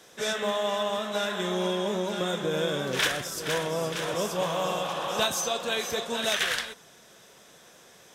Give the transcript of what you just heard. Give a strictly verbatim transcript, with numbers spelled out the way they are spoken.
به ما نیومده دست کن رضا دستاتو ای تکون نده